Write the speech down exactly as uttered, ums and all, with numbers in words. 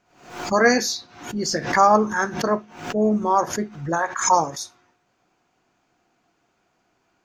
Horace is a tall anthropomorphic black horse.